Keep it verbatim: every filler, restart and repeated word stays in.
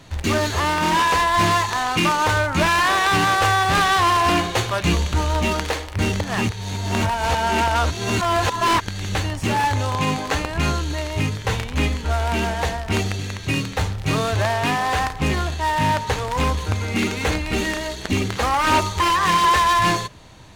When I am around, but you good, this I know will make me mine. But I will have no fear, 'cause I